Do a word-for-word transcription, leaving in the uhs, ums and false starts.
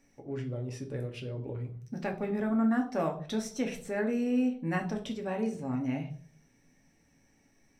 o užívaní si tej nočnej oblohy. No tak poďme rovno na to. Čo ste chceli natočiť v Arizóne?